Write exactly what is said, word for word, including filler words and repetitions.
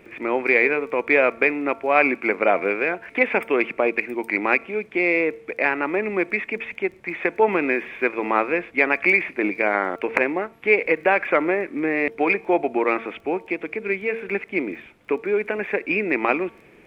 με όμβρια ύδατα τα οποία μπαίνουν από άλλη πλευρά βέβαια. Και σε αυτό έχει πάει τεχνικό κλιμάκιο και αναμένουμε επίσκεψη και τις επόμενες εβδομάδες για να κλείσει τελικά το θέμα και εντάξαμε με πολύ κόπο, μπορώ να σας πω, και το κέντρο υγείας της Λευκήμης, το οποίο ήταν, είναι μάλλον